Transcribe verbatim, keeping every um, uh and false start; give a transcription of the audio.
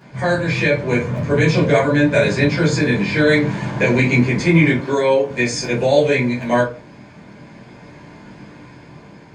Partnership with a provincial government that is interested in ensuring that we can continue to grow this evolving market.